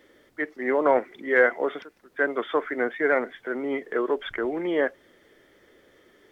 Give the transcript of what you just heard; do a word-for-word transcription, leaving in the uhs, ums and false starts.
pet milijonov je osemdeset procentov sofinanciran strani Evropske unije.